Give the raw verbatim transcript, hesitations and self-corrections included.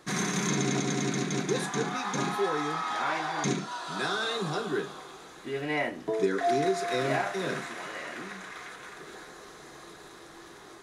This could be good for you. nine hundred. nine hundred. Do you have an N? There is an yeah. N.